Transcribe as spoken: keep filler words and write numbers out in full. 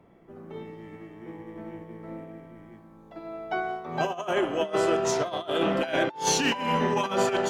I was a child and she was a